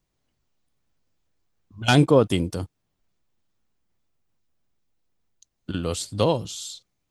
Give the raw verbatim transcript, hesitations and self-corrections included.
¿Blanco o tinto? Los dos.